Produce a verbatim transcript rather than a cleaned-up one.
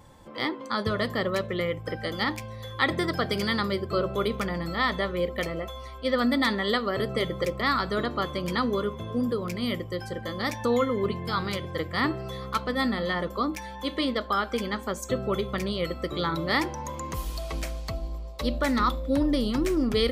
அதோட கருவேப்பிலை எடுத்துருக்கேங்க. அடுத்தது பார்த்திங்கன்னா நம்ம இதுக்கு ஒரு பொடி பண்ணணுங்க, அதான் வேர்க்கடலை. இதை வந்து நான் நல்லா வறுத்து எடுத்திருக்கேன். அதோட பார்த்திங்கன்னா ஒரு பூண்டு ஒன்று எடுத்து வச்சுருக்கேங்க, தோல் உரிக்காமல் எடுத்திருக்கேன், அப்போ தான் நல்லாயிருக்கும். இப்போ இதை பார்த்திங்கன்னா ஃபஸ்ட்டு பொடி பண்ணி எடுத்துக்கலாங்க. இப்போ நான் பூண்டையும் வேர்